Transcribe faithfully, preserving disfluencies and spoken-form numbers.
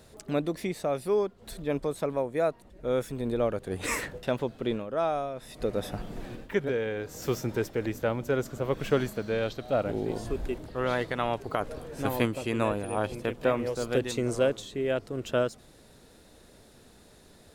Mă duc și să ajut, gen pot salva o viață, suntem de la ora trei și am făcut prin oraș și tot așa. Cât de sus sunteți pe listă? Am înțeles că s-a făcut și o listă de așteptare. Problema e că n-am apucat să n-am fim apucat și noi, așteptăm să vedem. o sută cincizeci și atunci